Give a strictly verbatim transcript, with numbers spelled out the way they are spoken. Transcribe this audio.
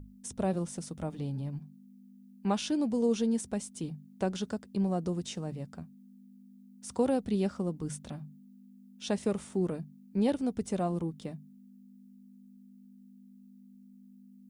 справился с управлением. Машину было уже не спасти, так же, как и молодого человека. Скорая приехала быстро. Шофер фуры нервно потирал руки.